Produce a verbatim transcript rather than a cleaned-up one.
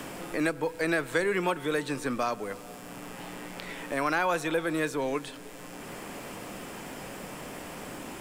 in a, in a very remote village in Zimbabwe. And when I was eleven years old,